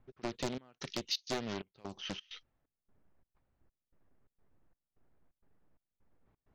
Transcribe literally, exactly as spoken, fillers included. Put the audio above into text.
Proteinimi artık yetiştiremiyorum tavuksuz.